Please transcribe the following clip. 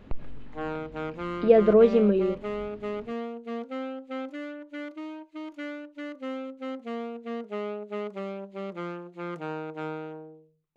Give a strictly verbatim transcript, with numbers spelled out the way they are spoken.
Ядро Земли.